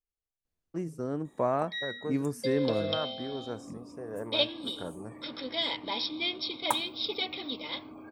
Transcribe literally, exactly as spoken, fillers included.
alizando, pá, É, e coisa, você, coisa mano. na BIOS assim cê- é mais 땡님, complicado, né? 쿠쿠가 맛있는 취사를 시작합니다.